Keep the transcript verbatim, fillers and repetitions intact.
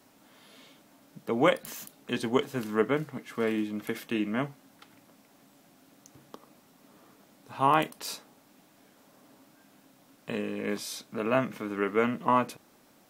The width is the width of the ribbon, which we're using fifteen mil. The height is the length of the ribbon. I